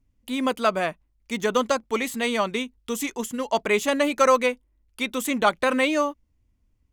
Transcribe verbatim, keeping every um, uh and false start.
ਕੀ ਮਤਲਬ ਹੈ ਕਿ ਜਦੋਂ ਤੱਕ ਪੁਲਿਸ ਨਹੀਂ ਆਉਂਦੀ ਤੁਸੀਂ ਉਸ ਨੂੰ ਅਪਰੇਸ਼ਨ ਨਹੀਂ ਕਰੋਗੇ? ਕੀ ਤੁਸੀਂ ਡਾਕਟਰ ਨਹੀਂ ਹੋ?